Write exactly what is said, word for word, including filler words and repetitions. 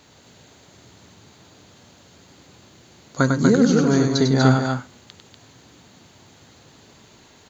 Поддерживаю тебя.